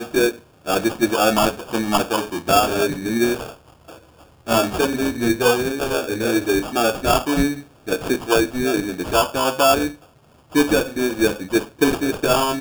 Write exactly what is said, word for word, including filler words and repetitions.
Uh, this is uh, my some of my folks is that um some of the the smart snapping that sits right here in the shop body. Just got to do is you have to just put this down.